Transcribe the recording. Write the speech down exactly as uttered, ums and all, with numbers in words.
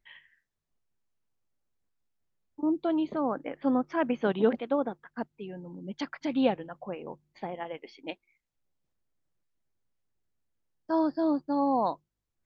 本当にそうで、そのサービスを利用してどうだったかっていうのもめちゃくちゃリアルな声を伝えられるしね。そうそうそう。